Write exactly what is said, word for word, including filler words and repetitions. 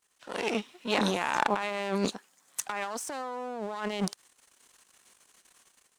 Yeah. Yeah. I um, I also wanted